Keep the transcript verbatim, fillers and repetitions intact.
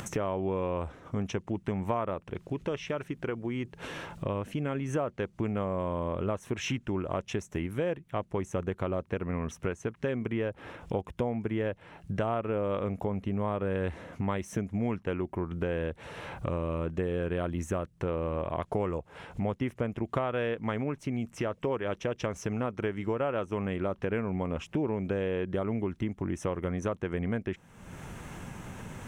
au început în vara trecută și ar fi trebuit finalizate până la sfârșitul acestei veri, apoi s-a decalat termenul spre septembrie, octombrie, dar în continuare mai sunt multe lucruri de, de realizat acolo. Motiv pentru care mai mulți inițiatori a ceea ce a însemnat revigorarea zonei la terenul Mănăștur, unde de-a lungul timpului s-au organizat evenimente